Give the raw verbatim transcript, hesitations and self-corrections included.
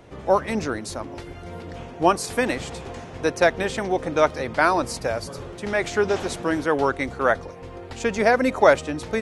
or injuring someone. Once finished, the technician will conduct a balance test to make sure that the springs are working correctly. Should you have any questions, please